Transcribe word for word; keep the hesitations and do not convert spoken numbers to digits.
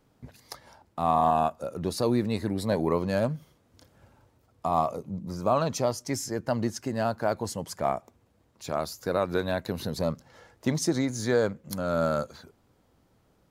A dosahují v nich různé úrovně. A z valné části je tam vždycky nějaká jako snobská část, která jde nějakým způsobem. Tím chci říct, že